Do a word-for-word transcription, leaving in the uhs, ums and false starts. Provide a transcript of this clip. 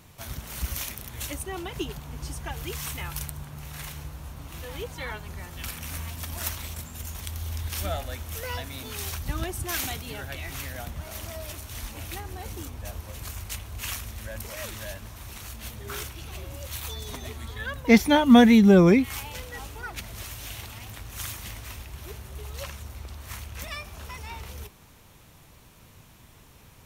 It's not muddy. It's just got leaves now. The leaves are on the ground now. Well, like, I mean... No, it's not muddy up there. Here on your own. It's not muddy. That was red, white, red. You think we should? It's not muddy, Lily.